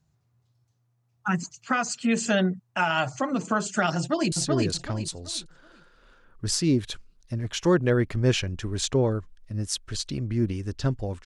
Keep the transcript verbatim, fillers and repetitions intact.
Uh, prosecution uh, from the first trial has really... Serious really, counsels received an extraordinary commission to restore in its pristine beauty the temple of